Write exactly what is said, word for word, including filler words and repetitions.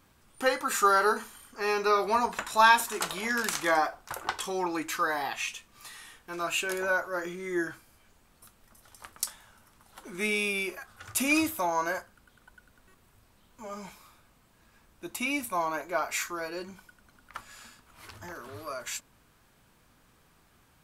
paper shredder, and uh, one of the plastic gears got totally trashed. And I'll show you that right here. The teeth on it, well, the teeth on it got shredded. Here, we'll actually